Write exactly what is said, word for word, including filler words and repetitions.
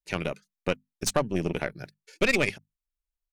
count it up, but it's probably a little bit higher than that. But anyway,